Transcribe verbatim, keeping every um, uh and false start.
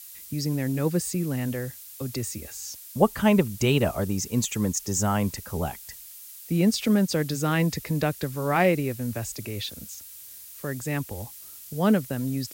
using their Nova Sea lander, Odysseus. What kind of data are these instruments designed to collect? The instruments are designed to conduct a variety of investigations. For example, one of them used